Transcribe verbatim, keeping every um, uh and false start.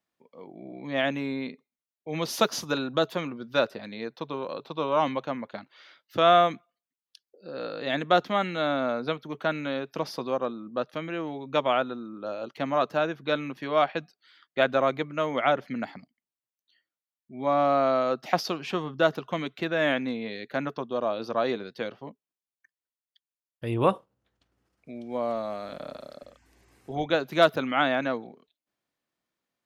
ويعني ومستقصد البات فاميلي بالذات، يعني تطلع تطلع وراهم مكان مكان. ف يعني باتمان زي ما تقول كان يترصد ورا البات فاميلي وقضى على الكاميرات هذه، فقال انه في واحد قاعد يراقبنا وعارف من احنا. وتحصل شوف بداية الكوميك كذا يعني كان يطرد وراء إسرائيل إذا تعرفوا. أيوة. و... وهو تقاتل معاه يعني، و...